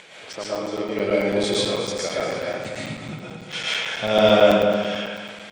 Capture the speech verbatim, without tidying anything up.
Samozrejme, že sa